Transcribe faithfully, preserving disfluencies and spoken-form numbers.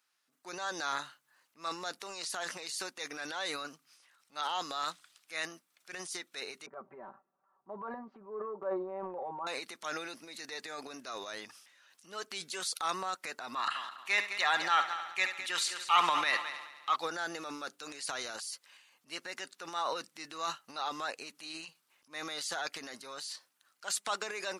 kunana mamatong isa nga iso ti agnanayon nga ama ken prinsipe iti kapya. Mabalan siguro gayem nga umay iti panunot mo iti dito nga gundaway. No ti Diyos ama ket ama, ket ti anak, ket Diyos ama met. Ako na ni mamatong Isayas. Di pa ket tumaod ti dua nga ama iti may maysa akin na Diyos. Kas pagarigan